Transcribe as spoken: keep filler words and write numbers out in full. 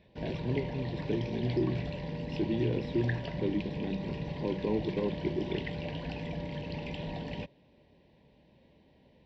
As many times as they can improve, Sevilla assumed the Liga's mantle, although without good results.